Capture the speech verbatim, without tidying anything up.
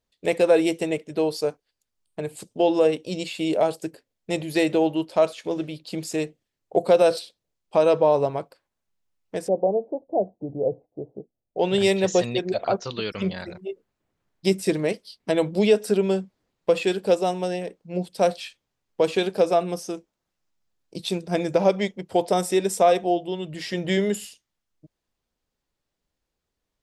Ne kadar yetenekli de olsa, hani futbolla ilişiği artık ne düzeyde olduğu tartışmalı bir kimse o kadar para bağlamak. Mesela bana çok ters geliyor açıkçası. Onun Yani yerine başarıyı kesinlikle aktif katılıyorum yani. kimseyi getirmek, hani bu yatırımı başarı kazanmaya muhtaç, başarı kazanması için hani daha büyük bir potansiyele sahip olduğunu düşündüğümüz